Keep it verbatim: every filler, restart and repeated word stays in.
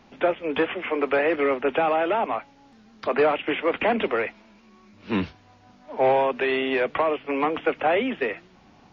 doesn't differ from the behavior of the Dalai Lama or the Archbishop of Canterbury hmm. or the uh, Protestant monks of Taizé.